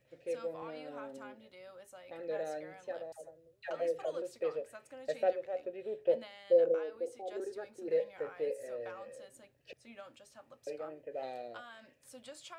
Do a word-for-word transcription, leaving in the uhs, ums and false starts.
So if all you have time to do is like mascara and lips, at least put a lipstick on, because that's going to change everything. And then I always suggest doing something in your eyes so it balances, like, so you don't just have lipstick on. Um, so just try